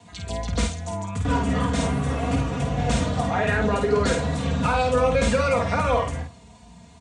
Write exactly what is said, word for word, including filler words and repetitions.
I am Robbie Gordon. I am Robin Gordon. Hello.